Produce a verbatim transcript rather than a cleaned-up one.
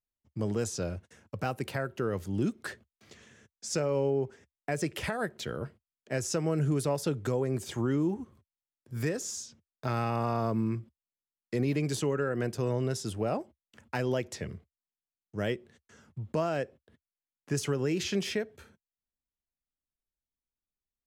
Melissa, about the character of Luke. So as a character, as someone who is also going through this, um, an eating disorder or mental illness as well, I liked him, right? But this relationship